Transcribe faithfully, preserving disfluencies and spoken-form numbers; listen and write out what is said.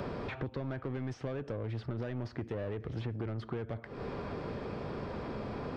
Potom jako vymysleli to, že jsme vzali moskytiéry, protože v Grónsku je pak